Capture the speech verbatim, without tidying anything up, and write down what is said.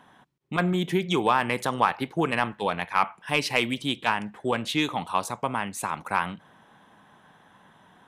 มันมีทริคอยู่ว่าในจังหวะที่พูดแนะนำตัวนะครับให้ใช้วิธีการทวนชื่อของเขาสักประมาณสามครั้ง